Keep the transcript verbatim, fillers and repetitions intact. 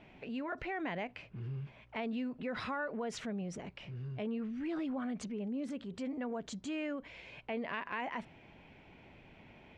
You were a paramedic, mm-hmm. and you your heart was for music, mm-hmm. and you really wanted to be in music. You didn't know what to do, and I. I, I